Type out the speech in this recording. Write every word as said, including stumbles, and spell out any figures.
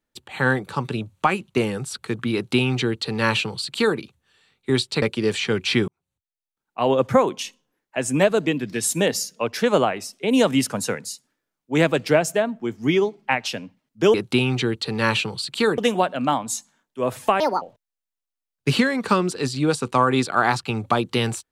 parent company ByteDance could be a danger to national security. Here's executive Shou Chew. Our approach has never been to dismiss or trivialize any of these concerns. We have addressed them with real action. Building a danger to national security. Building what amounts to a firewall. The hearing comes as U S authorities are asking ByteDance